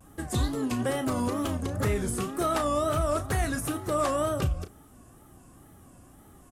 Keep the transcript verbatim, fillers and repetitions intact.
తెలుసుకో తెలుసుకో